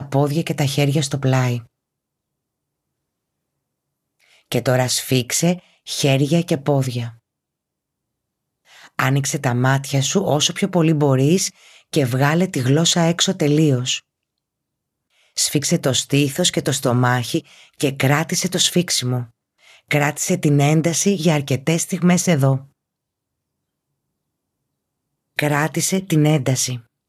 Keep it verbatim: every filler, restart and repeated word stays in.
τα πόδια και τα χέρια στο πλάι. Και τώρα σφίξε χέρια και πόδια. Άνοιξε τα μάτια σου όσο πιο πολύ μπορείς και βγάλε τη γλώσσα έξω τελείως. Σφίξε το στήθος και το στομάχι και κράτησε το σφίξιμο. Κράτησε την ένταση για αρκετές στιγμές εδώ. Κράτησε την ένταση.